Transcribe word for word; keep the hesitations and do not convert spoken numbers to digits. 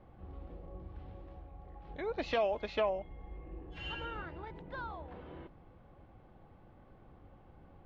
哎，在笑，在笑。